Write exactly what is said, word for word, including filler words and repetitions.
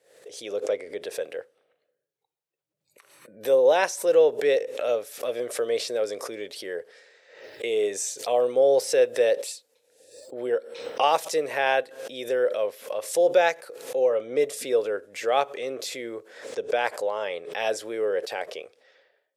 he looked like a good defender. The last little bit of, of information that was included here is our mole said that we're often had either a, a fullback or a midfielder drop into the back line as we were attacking.